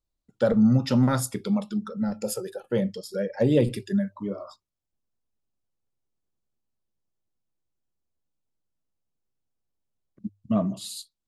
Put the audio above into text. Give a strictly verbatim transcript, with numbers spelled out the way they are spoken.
afectar mucho más que tomarte un- una taza de café. Entonces ahí ahí hay que tener cuidado. Vamos.